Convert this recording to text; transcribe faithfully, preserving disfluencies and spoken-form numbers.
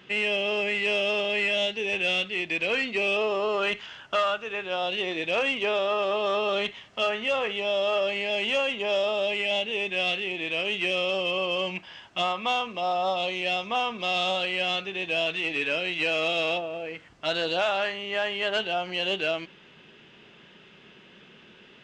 yo yo ya de da de de yo yo ah de da de de yo ah yo yo yo yo yo ya de da de de yo ah mama ya mama ya de da de de yo ah da ya ya da dam ya da dam